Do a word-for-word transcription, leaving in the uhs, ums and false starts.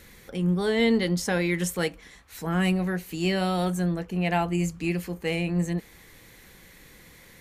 England, and so you're just like flying over fields and looking at all these beautiful things, and